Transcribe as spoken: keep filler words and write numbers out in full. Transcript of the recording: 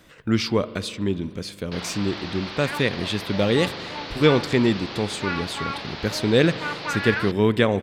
Le choix assumé de ne pas se faire vacciner et de ne pas faire les gestes barrières pourrait entraîner des tensions bien sûr entre le personnel. Ces quelques regards en